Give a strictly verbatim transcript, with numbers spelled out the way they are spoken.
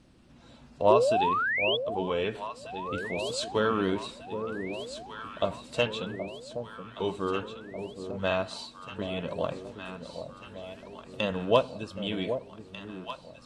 Velocity of a wave equals the square root of tension over mass per unit length. And what this mu equals